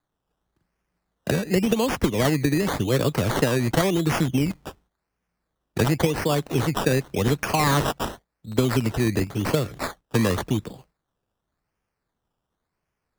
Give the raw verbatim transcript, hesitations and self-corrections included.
Uh, maybe the most people, that would be the issue. Wait, okay, so you're telling me this is meat? Does it taste like, is it safe, what does it cost? Those are the three big concerns for most people.